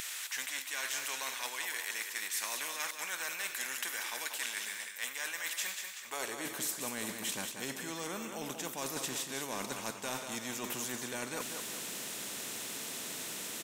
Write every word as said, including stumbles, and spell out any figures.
Çünkü ihtiyacınız olan havayı ve elektriği sağlıyorlar. Bu nedenle gürültü ve hava kirliliğini engellemek için böyle bir kısıtlamaya gitmişler. A P U'ların oldukça fazla çeşitleri vardır. Hatta yedi yüz otuz yedi'lerde